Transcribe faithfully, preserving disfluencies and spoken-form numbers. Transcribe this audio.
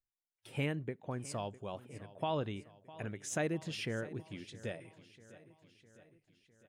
Can Bitcoin solve wealth inequality? And I'm excited to share it with you today.